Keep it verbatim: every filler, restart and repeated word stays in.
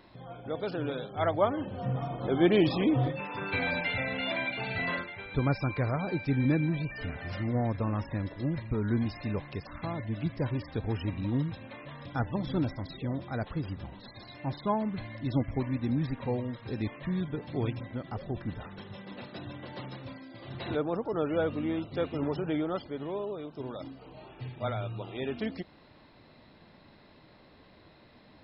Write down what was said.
L'orchestre de Aragouane est venu ici. Thomas Sankara était lui-même musicien, jouant dans l'ancien groupe le Mistil Orchestra du guitariste Roger Dioum avant son ascension à la présidence. Ensemble, ils ont produit des musicals et des tubes au rythme afro-cubain. Le morceau qu'on a joué avec lui, c'est le morceau de Jonas Pedro et Uturula. Voilà, bon, il y a des trucs